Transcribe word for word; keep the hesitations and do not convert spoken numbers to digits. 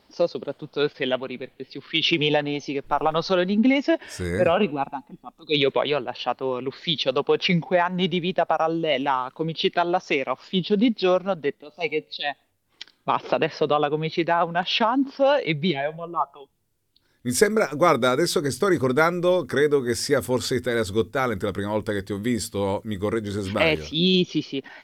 so, soprattutto se lavori per questi uffici milanesi che parlano solo in inglese, Sì. però riguarda anche il fatto che io poi ho lasciato l'ufficio dopo cinque anni di vita parallela, comicità alla sera, ufficio di giorno, ho detto, sai che c'è? Basta, adesso do alla comicità una chance e via, e ho mollato. Mi sembra, guarda, adesso che sto ricordando, credo che sia forse Italia's Got Talent la prima volta che ti ho visto, mi correggi se Eh sbaglio. sì, sì, sì.